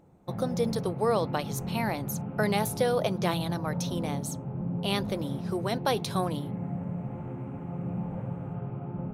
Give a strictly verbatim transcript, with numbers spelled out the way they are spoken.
Welcomed into the world by his parents, Ernesto and Diana Martinez. Anthony, who went by Tony,